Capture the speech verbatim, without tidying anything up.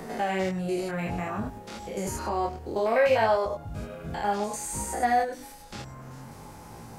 that I'm using right now is called L'Oreal Elseve